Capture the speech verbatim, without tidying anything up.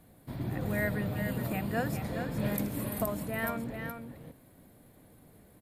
wherever the cam goes, and falls down.